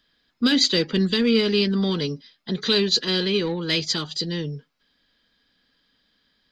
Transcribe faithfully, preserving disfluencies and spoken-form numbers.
Most open very early in the morning and close early or late afternoon.